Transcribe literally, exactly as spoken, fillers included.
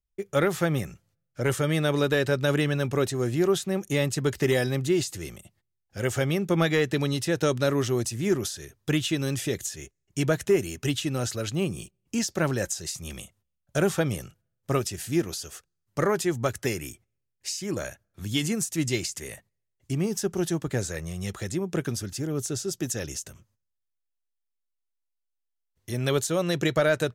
Рафамин. Рафамин обладает одновременным противовирусным и антибактериальным действиями. Рафамин помогает иммунитету обнаруживать вирусы, причину инфекции, и бактерии, причину осложнений, и справляться с ними. Рафамин. Против вирусов, против бактерий. Сила в единстве действия. Имеются противопоказания, необходимо проконсультироваться со специалистом. Инновационный препарат от